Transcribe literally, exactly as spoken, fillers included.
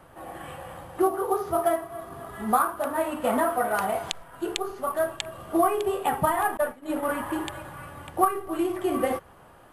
क्योंकि उस वक्त माफ करना ये कहना पड़ रहा है कि उस वक्त कोई भी एफ आई आर दर्ज नहीं हो रही थी, कोई पुलिस की इन्वेस्टिगेशन